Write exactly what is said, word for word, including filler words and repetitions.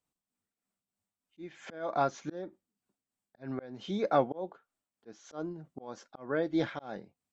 He fell asleep, and when he awoke the sun was already high.